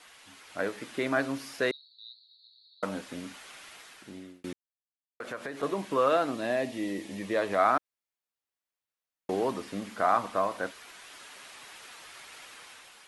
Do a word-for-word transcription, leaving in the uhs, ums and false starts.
Aí eu fiquei mais uns seis anos, assim. E eu tinha feito todo um plano, né, de, de viajar todo, assim, de carro e tal, até